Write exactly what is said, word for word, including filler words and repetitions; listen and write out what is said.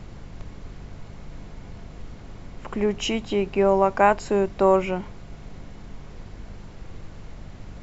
включите геолокацию тоже